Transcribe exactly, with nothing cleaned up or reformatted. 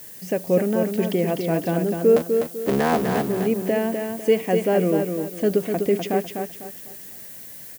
Sa Korona Türkiye hatırlaganı ku nav nav libda sê hezar û sed û heft û çar